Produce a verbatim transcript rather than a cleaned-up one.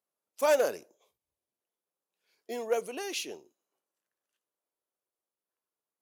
Finally, in Revelation,